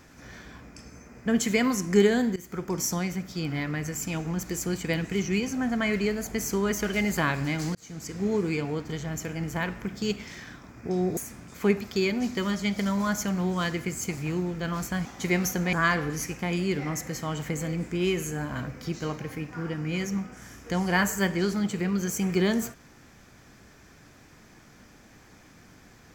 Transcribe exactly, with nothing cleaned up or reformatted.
Não tivemos grandes proporções aqui, né? Mas assim, algumas pessoas tiveram prejuízo, mas a maioria das pessoas se organizaram, né? Umas tinham seguro e a outra já se organizaram porque o foi pequeno, então a gente não acionou a Defesa Civil da nossa... Tivemos também árvores que caíram, nosso pessoal já fez a limpeza aqui pela prefeitura mesmo. Então, graças a Deus, não tivemos assim grandes...